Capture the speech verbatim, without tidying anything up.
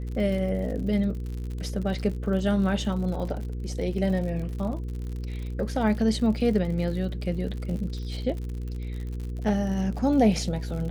Eee, benim, işte, başka bir projem var, şu an buna odak işte, ilgilenemiyorum falan. Yoksa arkadaşım okay'di benim, yazıyorduk, ediyorduk, hani, iki kişi. Eee, konu değiştirmek zorunda